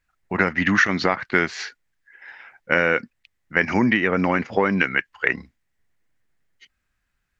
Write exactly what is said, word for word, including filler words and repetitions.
Oder wie du schon sagtest, äh, wenn Hunde ihre neuen Freunde mitbringen.